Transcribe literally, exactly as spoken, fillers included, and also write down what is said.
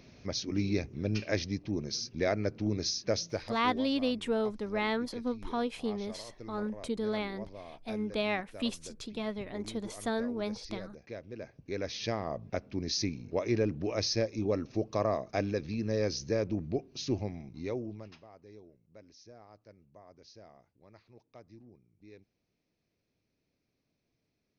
مسؤولية من أجل تونس لأن تونس تستحق. Gladly they drove the rams of Polyphemus onto the land, and there feasted together until the sun went down. إلى الشعب التونسي وإلى البؤساء والفقراء الذين يزداد بؤسهم يوما بعد يوم بل ساعة بعد ساعة ونحن قادرون